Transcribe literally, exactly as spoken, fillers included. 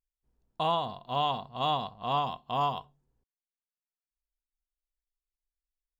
ああああああああ